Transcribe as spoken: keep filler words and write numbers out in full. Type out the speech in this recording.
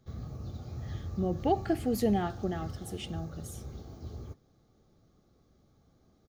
Mo buca fusionar cun autras vischnauncas.